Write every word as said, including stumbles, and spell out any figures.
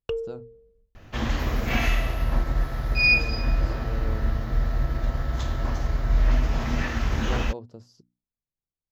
Ich glaube auch, dass